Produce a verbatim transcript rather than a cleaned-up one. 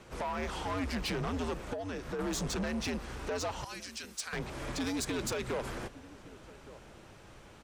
by hydrogen. Under the bonnet there isn't an engine, there's a hydrogen tank. Do you think it's going to take off?